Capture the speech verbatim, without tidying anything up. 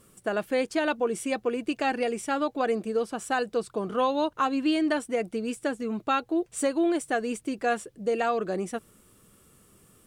Hasta la fecha, la policía política ha realizado cuarenta y dos asaltos con robo a viviendas de activistas de Unpacu, según estadísticas de la organización.